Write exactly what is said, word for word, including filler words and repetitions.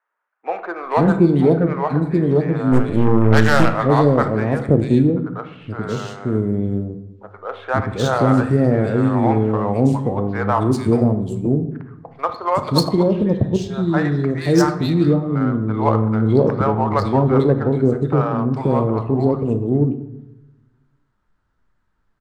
ممكن الواحد ممكن الواحد ممكن الواحد ممكن ي- الواحد ي- يتجه يتجه ألعاب ألعاب فردية فردية، ما تبقاش ما تبقاش آه، ما تبقاش ما يعني تبقاش يعني فيها أي فيها أي عنف أو عنف مجهود أو زيادة عن مجهود زيادة عن اللزوم. اللزوم. وفي نفس الوقت وفي ما نفس الوقت تاخدش ما تاخدش حيز كبير حيز يعني كبير يعني من من الوقت، من لأن الوقت، زي ما بقول لك لأن زي ما برضه هي بقول لك فكرة برضه إن هي أنت فكرة إن أنت طول الوقت طول الوقت مشغول. مشغول.